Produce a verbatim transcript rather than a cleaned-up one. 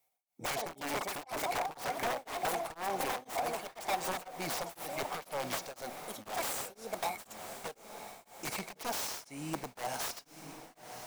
Be something that your performance doesn't see the best. But if you could just see the best,